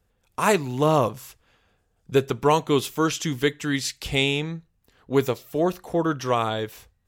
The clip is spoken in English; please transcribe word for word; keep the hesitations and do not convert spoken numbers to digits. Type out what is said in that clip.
I love that the Broncos' first two victories came with a fourth quarter drive